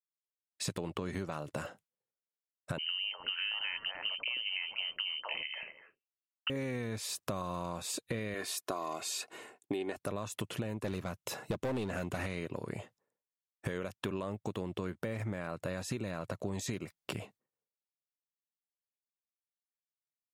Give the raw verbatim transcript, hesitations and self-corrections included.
Se tuntui hyvältä. Hän ees taas, ees taas, niin että lastut lentelivät ja ponin häntä heilui. Höylätty lankku tuntui pehmeältä ja sileältä kuin silkki.